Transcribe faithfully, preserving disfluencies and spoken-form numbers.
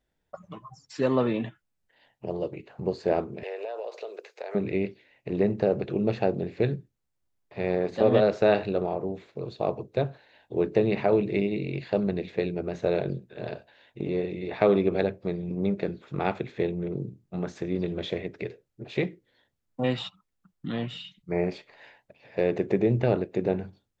خلاص يلا بينا. يلا بينا. بص يا عم، هي اللعبة أصلا بتتعمل إيه؟ اللي أنت بتقول مشهد من الفيلم، آه، سواء بقى تمام. سهل معروف صعب وبتاع، والتاني يحاول إيه يخمن الفيلم مثلا، آه، ي- يحاول يجيبها لك من مين كان معاه في الفيلم، ممثلين المشاهد كده. ماشي؟ ماشي. ماشي. ماشي. آه، تبتدي أنت ولا ابتدي أنا؟